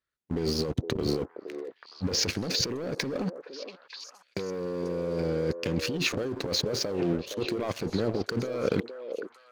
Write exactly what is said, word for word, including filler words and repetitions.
بالظبط بالظبط. بس في نفس الوقت بقى آه، كان في شوية وسوسة وصوت يلعب في دماغه كده.